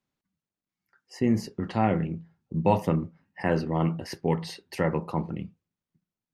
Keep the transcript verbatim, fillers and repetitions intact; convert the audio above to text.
Since retiring, Botham has run a sports travel company.